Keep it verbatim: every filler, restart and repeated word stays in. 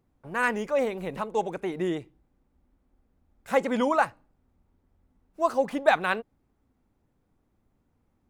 หน้านี้ก็เห็นเห็นทำตัวปกติดีใครจะไปรู้ล่ะว่าเขาคิดแบบนั้น